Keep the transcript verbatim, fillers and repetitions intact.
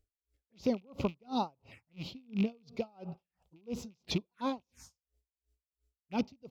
You're saying we're from God, and he who knows God listens to us, not to the